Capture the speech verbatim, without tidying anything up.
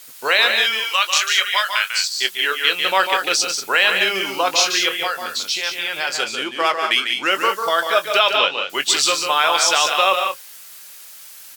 Brand new luxury apartments. If you're in the market, listen. Brand new luxury apartments. Champion has a new property, River Park of Dublin, which is a mile south of